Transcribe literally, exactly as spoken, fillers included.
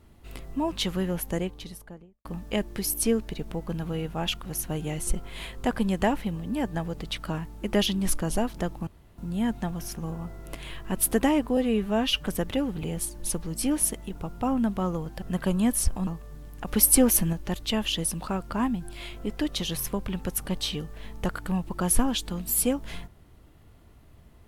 Молча вывел старик через калитку и отпустил перепуганного Ивашку восвояси, так и не дав ему ни одного тычка и даже не сказав вдогонку ни одного слова. От стыда и горя Ивашка забрел в лес, заблудился и попал на болото. Наконец он опустился на торчавший из мха камень и тотчас же с воплем подскочил, так как ему показалось, что он сел